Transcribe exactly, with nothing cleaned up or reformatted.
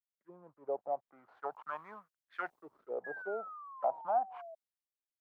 Screen will be open at the search menu. Search for services, deathmatch.